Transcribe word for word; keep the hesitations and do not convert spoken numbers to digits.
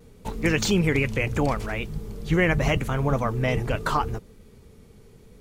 There's a team here to get Van Dorn, right? He ran up ahead to find one of our men who got caught in the...